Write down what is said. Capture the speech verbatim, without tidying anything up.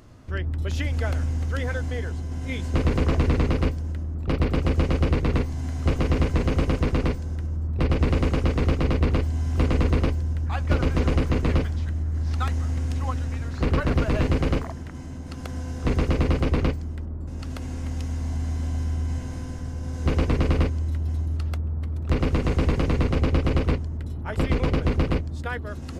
Three. Machine gunner. three hundred meters. East. I've got a visual. Infantry. Sniper. two hundred meters. Right up ahead. I see movement. Sniper.